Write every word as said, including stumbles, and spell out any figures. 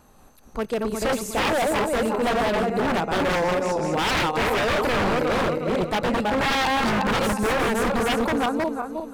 Porque Pixar sabe hacer películas de aventura, pero wow, fue otro horror. Esta película es como